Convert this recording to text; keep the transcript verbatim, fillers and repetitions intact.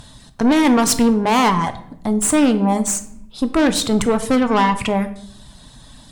"The man must be mad," and saying this, he burst into a fit of laughter.